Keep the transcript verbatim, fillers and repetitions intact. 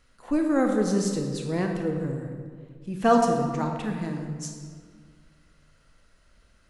A quiver of resistance ran through her. He felt it and dropped her hands.